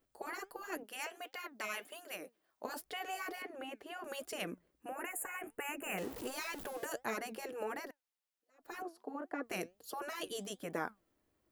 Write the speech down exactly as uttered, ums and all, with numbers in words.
ᱠᱚᱲᱟ ᱠᱚᱣᱟᱜ ᱜᱮᱞ ᱢᱤᱴᱟᱨ ᱰᱟᱭᱵᱷᱤᱝ ᱨᱮ ᱚᱥᱴᱨᱮᱞᱤᱭᱟ ᱨᱮᱱ ᱢᱮᱛᱷᱤᱭᱩ ᱢᱤᱪᱮᱢ ᱢᱚᱬᱮ ᱥᱟᱭ ᱯᱮ ᱜᱮᱞ ᱮᱭᱟᱭ ᱴᱩᱰᱟᱹᱜ ᱟᱨᱮ ᱜᱮᱞ ᱢᱚᱬᱮ ᱨᱮ ᱞᱟᱯᱷᱟᱝ ᱥᱠᱳᱨ ᱠᱟᱛᱮᱫ ᱥᱚᱱᱟᱭ ᱤᱫᱤ ᱠᱮᱫᱟ ᱾